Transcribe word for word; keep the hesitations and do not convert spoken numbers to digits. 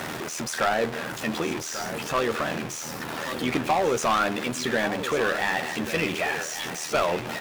subscribe, and please tell your friends. You can follow us on Instagram and Twitter at InfinityCast, spelled